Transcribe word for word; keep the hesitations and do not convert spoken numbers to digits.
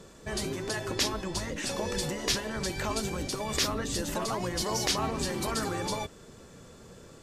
Get back up on the way. Hope you did better in college with those scholarships. Following role models and gonna remote.